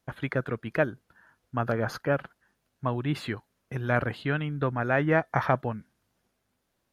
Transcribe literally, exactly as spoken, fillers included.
África tropical, Madagascar, Mauricio, en la región indomalaya a Japón.